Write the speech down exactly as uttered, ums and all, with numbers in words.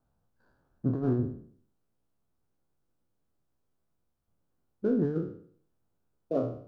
Uhum. Beleza. Tá.